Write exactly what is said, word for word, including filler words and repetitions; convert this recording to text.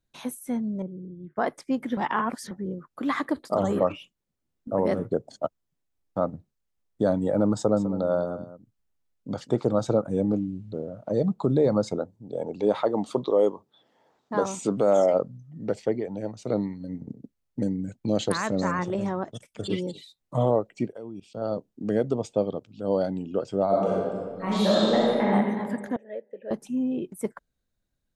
تحس ان الوقت بيجري معاه عرصبي وكل حاجة اه والله. بتتغير. اه والله بجد. بجد فعلا. يعني انا مثلا آه، بفتكر مثلا ايام ال- ايام الكليه مثلا، يعني اللي هي حاجه المفروض قريبه، اه، بس ب... بتفاجئ ان هي مثلا من من اتناشر عدى سنه مثلا. عليها وقت كتير. اه كتير قوي، فبجد بستغرب اللي هو يعني الوقت ده عدى ازاي. عايزة اقول لك انا انا فاكرة لغاية دلوقتي